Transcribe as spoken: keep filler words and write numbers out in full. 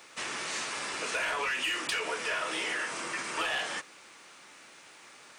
What the hell are you doing down here? Well,